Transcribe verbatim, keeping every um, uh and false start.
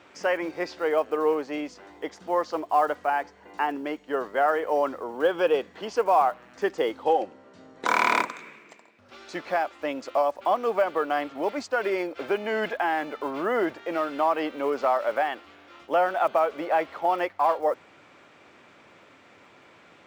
Exciting history of the Rosies, explore some artifacts, and make your very own riveted piece of art to take home. To cap things off, on November ninth, we'll be studying the nude and rude in our Naughty Knows Art event. Learn about the iconic artwork